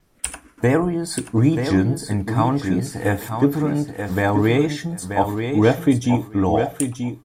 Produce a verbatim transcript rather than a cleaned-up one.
Various regions and countries have different variations of refugee law.